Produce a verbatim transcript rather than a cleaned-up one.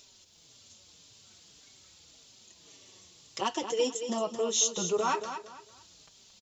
как ответить на вопрос что дурак